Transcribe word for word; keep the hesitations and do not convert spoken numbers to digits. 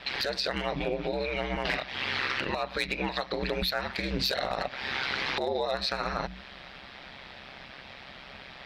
at sa mga bumubuo ng mga, mga pwedeng makatulong sa akin sa O W A, sa